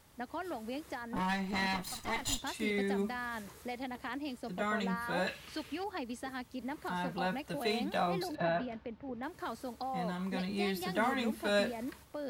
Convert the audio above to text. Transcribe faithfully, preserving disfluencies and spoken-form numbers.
นครหลวงเวียงจันทร์สถานที่ภาษีประจำด่านและธนาคารแห่งสปป.ลาวสุขยุให้วิสาหกิจน้ำเข้าส่งออกในแขวงให้ลงทะเบียนเป็นผู้น้ำเข้าส่งออกและแจ้งยังลงทะเบียนเปิด